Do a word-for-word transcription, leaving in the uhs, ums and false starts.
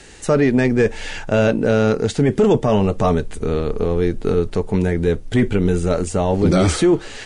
Stvari negde, što mi je prvo palo na pamet tokom negde pripreme za, za ovu emisiju,